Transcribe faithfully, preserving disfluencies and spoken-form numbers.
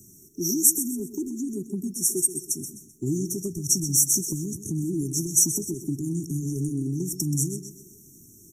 Justement, quel jeu de compétition sportive? Oui, tout est parti d'un style pour la diversité de compagnies aériennes en Lufthansa.